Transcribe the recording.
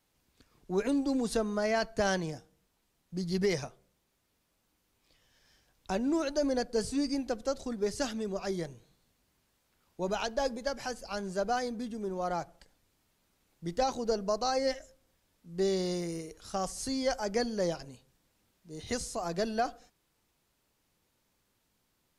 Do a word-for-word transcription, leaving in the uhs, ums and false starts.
وعنده مسميات تانية بيجيبيها. النوع ده من التسويق انت بتدخل بسهم معين، وبعد ذاك بتبحث عن زباين بيجوا من وراك، بتاخد البضائع بخاصية أقل، يعني بحصة أقل